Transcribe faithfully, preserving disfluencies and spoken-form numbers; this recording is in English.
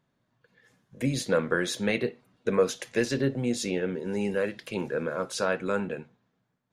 These numbers made it the most visited museum in the United Kingdom outside London.